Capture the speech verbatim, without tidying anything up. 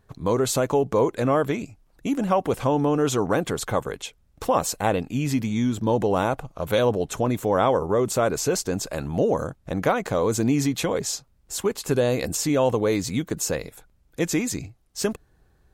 motorcycle, boat, and R V. Even help with homeowners or renters coverage. Plus, add an easy-to-use mobile app, available twenty-four hour roadside assistance, and more, and Geico is an easy choice. Switch today and see all the ways you could save. It's easy. Simple.